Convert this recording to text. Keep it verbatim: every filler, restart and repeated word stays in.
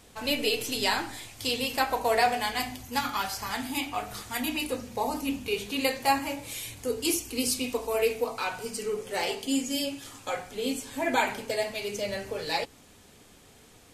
आपने देख लिया केले का पकौड़ा बनाना कितना आसान है और खाने में तो बहुत ही टेस्टी लगता है। तो इस क्रिस्पी पकौड़े को आप भी जरूर ट्राई कीजिए और प्लीज हर बार की तरह मेरे चैनल को लाइक